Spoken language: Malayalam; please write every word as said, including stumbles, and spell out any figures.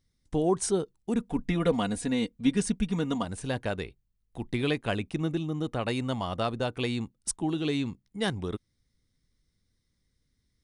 സ്പോർട്സ് ഒരു കുട്ടിയുടെ മനസ്സിനെ വികസിപ്പിക്കുമെന്ന് മനസ്സിലാക്കാതെ കുട്ടികളെ കളിക്കുന്നതിൽ നിന്ന് തടയുന്ന മാതാപിതാക്കളെയും സ്കൂളുകളെയും ഞാൻ വെറുക്കുന്നു.